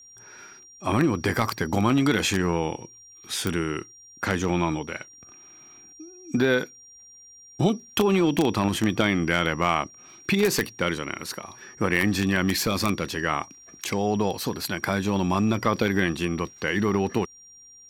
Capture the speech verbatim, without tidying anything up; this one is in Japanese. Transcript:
あまりにもでかくてごまんにんぐらい収容する会場なので、で本当に音を楽しみたいんであれば ピーエー 席ってあるじゃないですか。いわゆるエンジニアミキサーさんたちがちょうどそうですね会場の真ん中あたりぐらいに陣取っていろいろ音を